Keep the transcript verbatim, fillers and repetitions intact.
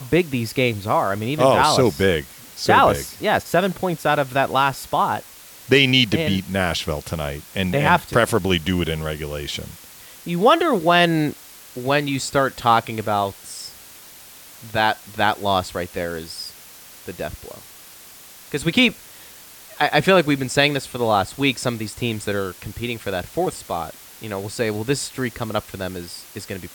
big these games are. I mean, even oh, Dallas. Oh, so big. So Dallas, big. yeah, seven points out of that last spot. They need to and beat Nashville tonight, and, they and have to. preferably do it in regulation. You wonder when when you start talking about that that loss right there is the death blow. Because we keep, I, I feel like we've been saying this for the last week, some of these teams that are competing for that fourth spot, you know, we'll say, well, this streak coming up for them is, is going to be